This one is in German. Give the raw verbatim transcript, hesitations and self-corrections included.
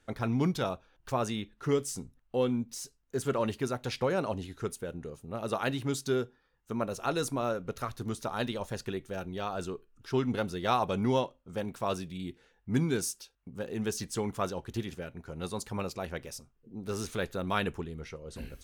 Man kann munter quasi kürzen. Und es wird auch nicht gesagt, dass Steuern auch nicht gekürzt werden dürfen. Ne? Also eigentlich müsste, wenn man das alles mal betrachtet, müsste eigentlich auch festgelegt werden, ja, also Schuldenbremse ja, aber nur, wenn quasi die Mindestinvestitionen quasi auch getätigt werden können. Ne? Sonst kann man das gleich vergessen. Das ist vielleicht dann meine polemische Äußerung dazu.